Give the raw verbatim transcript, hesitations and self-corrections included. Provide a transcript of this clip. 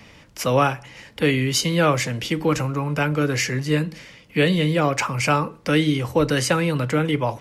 此外，对于新药审批过程中耽搁的时间，原研药厂商得以获得相应的专利保护。